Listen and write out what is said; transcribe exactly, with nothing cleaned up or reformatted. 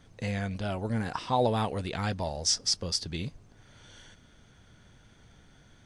And uh, we're going to hollow out where the eyeball's supposed to be.